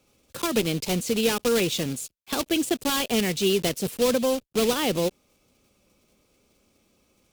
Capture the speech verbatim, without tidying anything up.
Carbon Intensity Operations, helping supply energy that's affordable, reliable,